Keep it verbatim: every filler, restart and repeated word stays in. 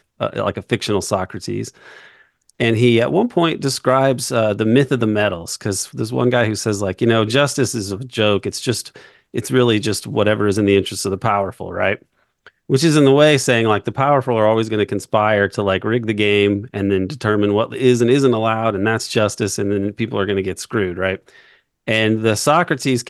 uh, like a fictional Socrates. And he at one point describes uh, the myth of the metals, because there's one guy who says, like, you know, justice is a joke. It's just, it's really just whatever is in the interest of the powerful, right? Which is in the way saying, like, the powerful are always going to conspire to, like, rig the game and then determine what is and isn't allowed, and that's justice, and then people are going to get screwed, right? And the Socrates